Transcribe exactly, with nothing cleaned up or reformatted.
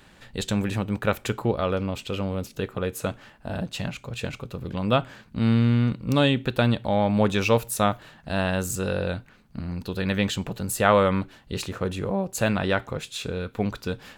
Jeszcze mówiliśmy o tym Krawczyku, ale no szczerze mówiąc w tej kolejce e, ciężko, ciężko to wygląda. Mm, no i pytanie o młodzieżowca e, z tutaj największym potencjałem, jeśli chodzi o cenę, jakość, punkty,